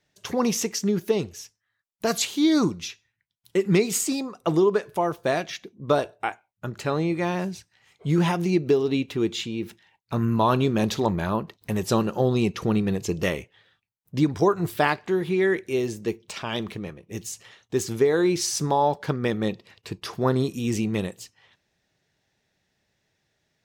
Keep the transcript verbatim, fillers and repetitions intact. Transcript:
twenty-six new things. That's huge. It may seem a little bit far-fetched, but I, I'm telling you guys, you have the ability to achieve a monumental amount, and it's on only twenty minutes a day. The important factor here is the time commitment. It's this very small commitment to twenty easy minutes.